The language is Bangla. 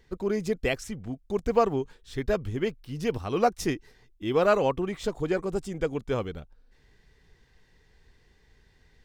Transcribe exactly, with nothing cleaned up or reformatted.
করেই যে ট্যাক্সি বুক করতে পারবো সেটা ভেবে কি যে ভালো লাগছে! এবার আর অটোরিক্শা খোঁজার কথা চিন্তা করতে হবে না।